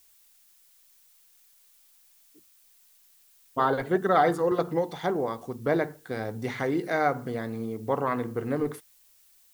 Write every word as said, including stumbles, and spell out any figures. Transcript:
وعلى فكرة عايز أقول لك نقطة حلوة، خد بالك، آه، دي حقيقة يعني بره عن البرنامج.